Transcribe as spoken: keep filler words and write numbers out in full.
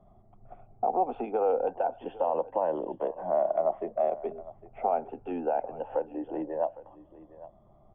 Now, we've obviously got to adapt your style of play a little bit, uh, and I think they have been trying to do that in the friendlies leading up.